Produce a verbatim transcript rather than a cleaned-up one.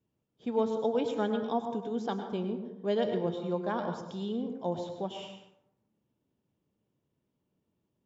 He was always running off to do something, whether it was yoga or skiing or squash.